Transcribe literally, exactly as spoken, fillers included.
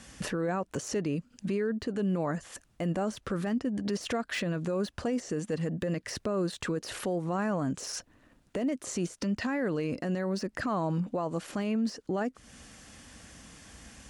throughout the city veered to the north and thus prevented the destruction of those places that had been exposed to its full violence. Then it ceased entirely, and there was a calm, while the flames, like